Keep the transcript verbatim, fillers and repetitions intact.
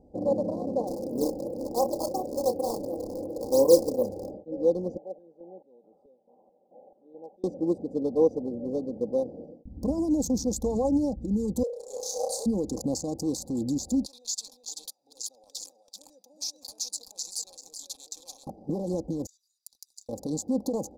Это правда? А как было правда? Я думаю, что просто не заметил это все. И на фейске выскочил для того, чтобы избежать ДТП. Правильное существование имеет оценивать их на соответствие действительности. Вероятнее автоинспекторов